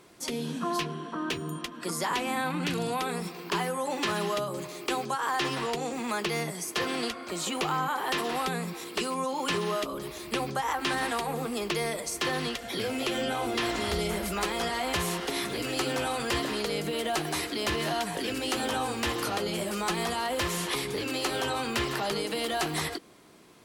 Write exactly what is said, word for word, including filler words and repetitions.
Cause I am the one, I rule my world. Nobody rule my destiny. Cause you are the one, you rule your world. No bad man on your destiny. Leave me alone, let me live my life. Leave me alone, let me live it up, live it up. Leave me alone, make I live my life. Leave me alone, make I live it up.